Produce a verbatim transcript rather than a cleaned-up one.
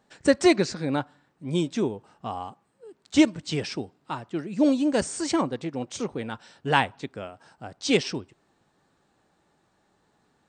在这个时候呢，你就啊、呃、接不接受啊，就是用应该思想的这种智慧呢来这个呃接受。